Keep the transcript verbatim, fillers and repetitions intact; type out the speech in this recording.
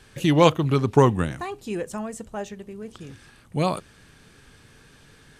Becky, welcome to the program. Thank you. It's always a pleasure to be with you. Well,